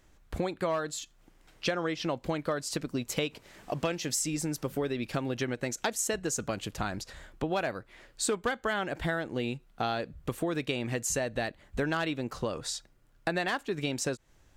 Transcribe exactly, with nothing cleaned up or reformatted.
point guards, generational point guards typically take a bunch of seasons before they become legitimate things. I've said this a bunch of times, but whatever. So Brett Brown apparently, uh, before the game, had said that they're not even close. And then after the game says,